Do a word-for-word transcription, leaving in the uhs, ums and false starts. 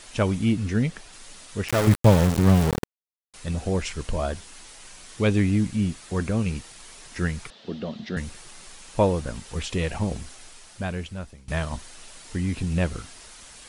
Shall we eat and drink, or shall we follow the road? And the horse replied, Whether you eat or don't eat, drink or don't drink, follow them or stay at home, matters nothing now, for you can never